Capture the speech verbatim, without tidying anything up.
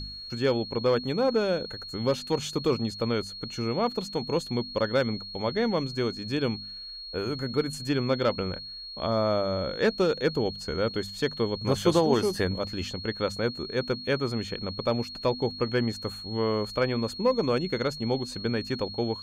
что дьяволу продавать не надо, как-то ваше творчество тоже не становится под чужим авторством, просто мы программинг помогаем вам сделать и делим, как говорится, делим награбленное. А, это, это опция, да, то есть все, кто вот нас сейчас слушают, отлично, прекрасно, это, это, это замечательно, потому что толковых программистов в, в стране у нас много, но они как раз не могут себе найти толковых